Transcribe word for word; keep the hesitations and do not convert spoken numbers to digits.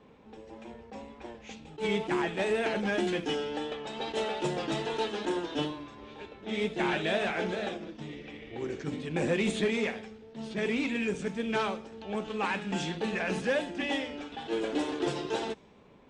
شديت على عمامتي شديت على عمامتي وركبت مهري سريع سرير الفتنة وطلعت لجبل عزالتي